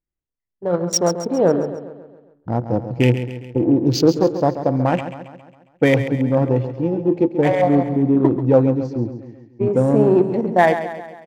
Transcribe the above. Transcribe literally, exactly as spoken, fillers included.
Não, eu sou acriana. Ah, tá. Porque o, o seu sotaque está mais perto do nordestino do que perto do, do- do- de alguém do sul. Sim, Então, verdade.